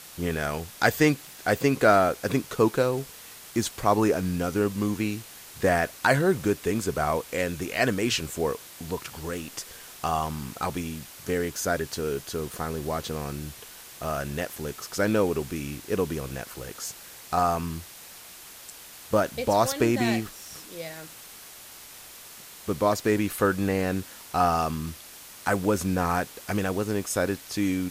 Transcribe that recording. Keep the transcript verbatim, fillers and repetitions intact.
You know, I think I think uh, I think Coco is probably another movie that I heard good things about, and the animation for it looked great. Um, I'll be very excited to, to finally watch it on uh, Netflix, because I know it'll be it'll be on Netflix. Um, but it's Boss Baby, yeah. But Boss Baby, Ferdinand, um, I was not. I mean, I wasn't excited to